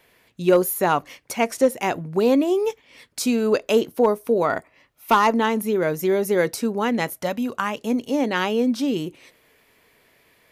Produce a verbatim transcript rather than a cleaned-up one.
yourself. Text us at winning to eight four four, five nine zero, zero zero two one. That's W I N N I N G.